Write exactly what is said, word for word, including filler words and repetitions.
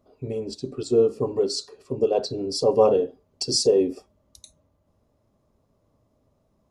means to preserve from risk, from the Latin salvare, to save.